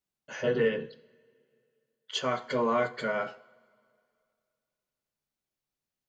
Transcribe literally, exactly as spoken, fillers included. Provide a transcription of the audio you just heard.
Hede Chakalaka